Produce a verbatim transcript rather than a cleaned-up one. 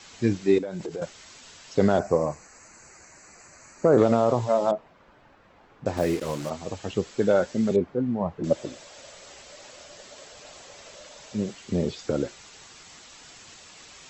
ديزني لاند ده سمعته اه. طيب انا اروح أ- ده حقيقة والله اروح اشوف كده اكمل الفيلم وهكلمك. ماشي ماشي، سلام.